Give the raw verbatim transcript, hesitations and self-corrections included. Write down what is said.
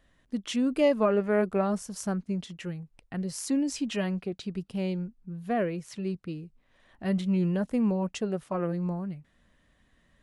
The Jew gave Oliver a glass of something to drink, and as soon as he drank it, he became very sleepy, and knew nothing more till the following morning.